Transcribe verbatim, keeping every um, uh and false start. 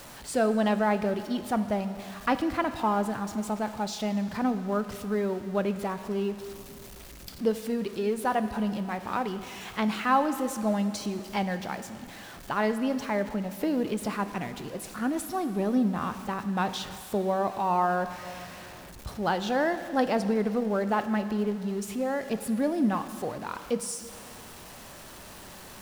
So whenever I go to eat something, I can kind of pause and ask myself that question and kind of work through what exactly the food is that I'm putting in my body and how is this going to energize me. That is the entire point of food, is to have energy. It's honestly really not that much for our pleasure, like as weird of a word that might be to use here. It's really not for that. It's